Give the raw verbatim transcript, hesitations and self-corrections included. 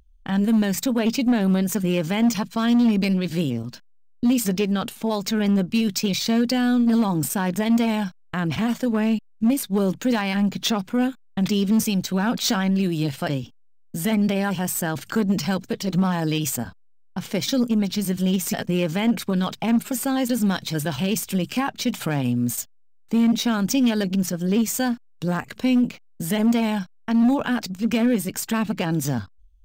And the most awaited moments of the event have finally been revealed. Lisa did not falter in the beauty showdown alongside Zendaya, Anne Hathaway, Miss World Priyanka Chopra, and even seemed to outshine Liu Yifei. Zendaya herself couldn't help but admire Lisa. Official images of Lisa at the event were not emphasized as much as the hastily captured frames. The enchanting elegance of Lisa, Blackpink, Zendaya, and more at Bulgaria's extravaganza.